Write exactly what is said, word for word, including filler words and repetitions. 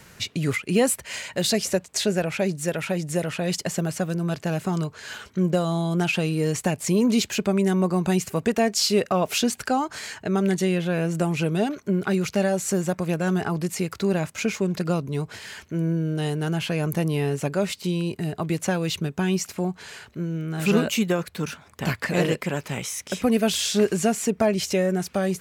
Już jest. sześćset trzy zero sześć zero sześć zero sześć, es em esowy numer telefonu do naszej stacji. Dziś, przypominam, mogą Państwo pytać o wszystko. Mam nadzieję, że zdążymy. A już teraz zapowiadamy audycję, która w przyszłym tygodniu na naszej antenie zagości. Obiecałyśmy Państwu, że... Wróci doktor. Tak, tak, Eryk Ratajski. Ponieważ zasypaliście nas Państwo